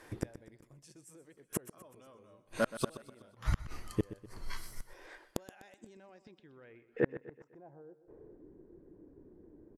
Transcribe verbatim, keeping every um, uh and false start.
that many punches of it. Oh no, no. That's but, you know, yeah. But I, you know, I think you're right. It, it's gonna hurt.